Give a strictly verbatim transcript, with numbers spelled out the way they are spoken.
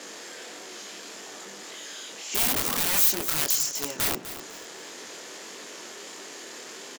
фильм в хорошем качестве.